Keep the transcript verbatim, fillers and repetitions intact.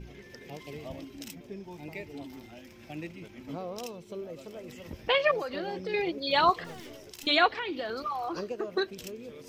但是我觉得就是也要看也要看人了。